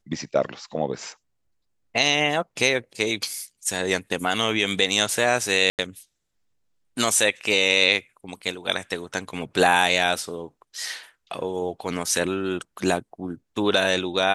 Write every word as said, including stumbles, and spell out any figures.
visitarlos. ¿Cómo ves? Eh, ok, ok. O sea, de antemano, bienvenido seas. Eh, no sé qué, como qué lugares te gustan, como playas o, o conocer l- la cultura del lugar.